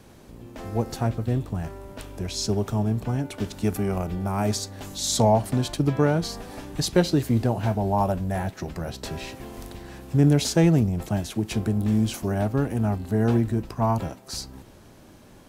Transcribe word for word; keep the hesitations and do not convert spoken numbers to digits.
What type of implant? There's silicone implants, which give you a nice softness to the breast, especially if you don't have a lot of natural breast tissue. And then there's saline implants, which have been used forever and are very good products.